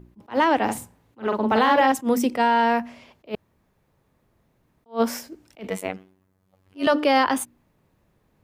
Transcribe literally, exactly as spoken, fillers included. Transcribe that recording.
palabras. Bueno, con palabras, música, eh, voz, etcétera. Y lo que hace